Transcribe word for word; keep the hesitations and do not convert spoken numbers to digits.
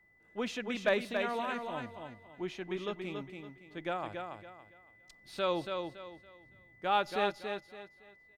we should be basing our life on. We should be looking to God. So, God says,